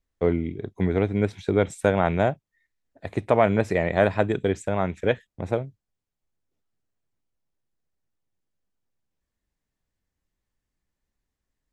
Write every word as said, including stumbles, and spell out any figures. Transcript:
الكمبيوترات الناس مش تقدر تستغنى عنها. اكيد طبعا الناس، يعني هل حد يقدر يستغنى عن الفراخ مثلا؟